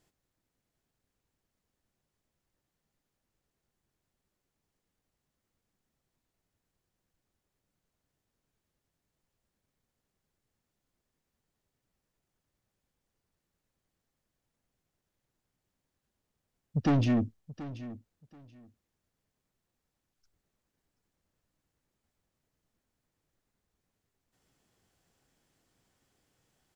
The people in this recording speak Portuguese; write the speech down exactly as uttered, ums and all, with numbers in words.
Entendi, entendi, entendi.